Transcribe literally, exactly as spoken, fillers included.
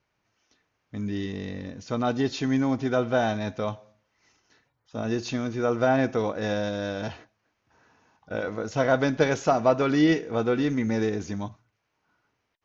Quindi sono a dieci minuti dal Veneto. Sono a dieci minuti dal Veneto e eh, sarebbe interessante. Vado lì, vado lì e mi medesimo.